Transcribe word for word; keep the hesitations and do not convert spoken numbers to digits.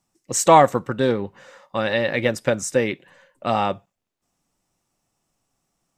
a star for Purdue uh, against Penn State. Uh,